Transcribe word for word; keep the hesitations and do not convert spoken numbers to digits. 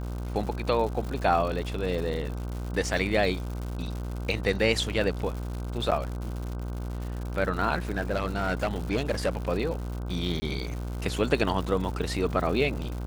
fue un poquito complicado el hecho de, de, de salir de ahí y entender eso ya después, tú sabes. Pero nada, al final de la jornada estamos bien, gracias a papá Dios. Y qué suerte que nosotros hemos crecido para bien. Y